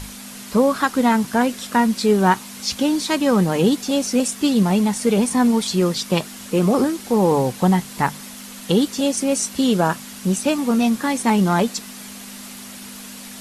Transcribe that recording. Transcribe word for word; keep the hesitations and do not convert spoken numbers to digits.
東博覧会期間中は試験車両の エイチエスエスティーゼロさん を使用してデモ運行を行った。エイチエスエスティー はにせんごねん開催の愛知